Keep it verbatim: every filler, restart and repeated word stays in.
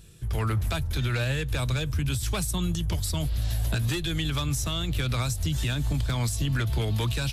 pour le pacte de la haie perdrait plus de soixante-dix pour cent dès deux mille vingt-cinq. Drastique et incompréhensible pour Bocage.